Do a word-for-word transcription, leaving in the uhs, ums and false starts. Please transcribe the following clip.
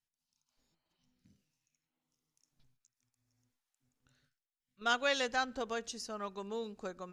Ma quelle tanto poi ci sono comunque, come